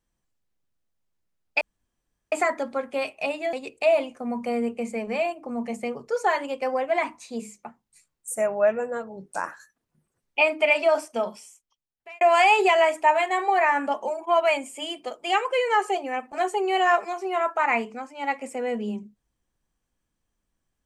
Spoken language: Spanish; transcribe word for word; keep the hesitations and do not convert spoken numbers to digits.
Exacto, porque ellos, ell- él como que de que se ven, como que se, tú sabes, que, que vuelve la chispa Se vuelven a gustar. entre ellos dos. Pero a ella la estaba enamorando un jovencito, digamos que hay una señora, una señora, una señora paraíso, una señora que se ve bien.